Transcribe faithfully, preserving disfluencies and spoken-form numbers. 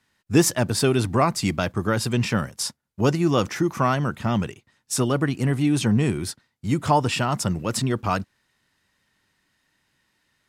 This episode is brought to you by Progressive Insurance. Whether you love true crime or comedy, celebrity interviews or news, you call the shots on what's in your pod.